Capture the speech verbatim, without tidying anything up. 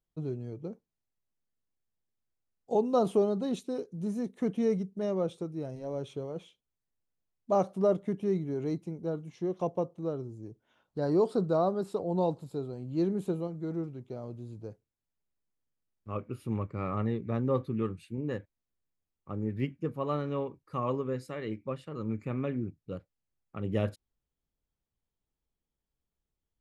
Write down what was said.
dönüyordu. Ondan sonra da işte dizi kötüye gitmeye başladı yani yavaş yavaş. Baktılar kötüye gidiyor. Reytingler düşüyor. Kapattılar diziyi. Ya yoksa devam etse on altı sezon, yirmi sezon görürdük ya o dizide. Haklısın bak ha. Hani ben de hatırlıyorum şimdi de. Hani Rick'le falan hani o Carl'ı vesaire ilk başlarda mükemmel yürüttüler. Hani gerçek